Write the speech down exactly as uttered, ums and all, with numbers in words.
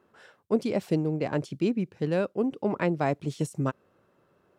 und die Erfindung der Antibabypille und um ein weibliches Mann.